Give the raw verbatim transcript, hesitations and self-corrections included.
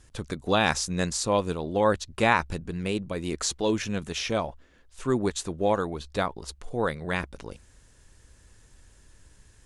took the glass, and then saw that a large gap had been made by the explosion of the shell, through which the water was doubtless pouring rapidly.